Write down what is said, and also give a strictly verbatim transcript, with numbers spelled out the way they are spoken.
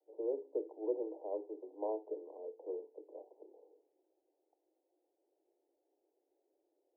Touristic wooden houses of Marken are a tourist attraction.